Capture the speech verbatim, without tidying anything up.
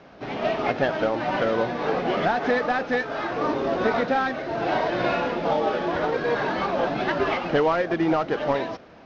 I can't film. Terrible. That's it. That's it. Take your time. Okay, why did he not get points?